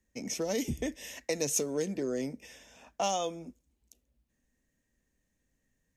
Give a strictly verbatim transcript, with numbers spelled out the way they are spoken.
things, right? And the surrendering. Um,